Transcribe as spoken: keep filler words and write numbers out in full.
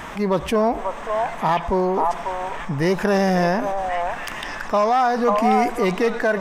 कि बच्चों आप देख रहे हैं कौवा है जो कि एक एक कर